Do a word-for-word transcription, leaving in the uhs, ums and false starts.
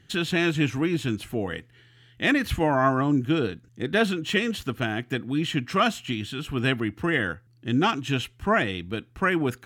Jesus has his reasons for it, and it's for our own good. It doesn't change the fact that we should trust Jesus with every prayer, and not just pray, but pray with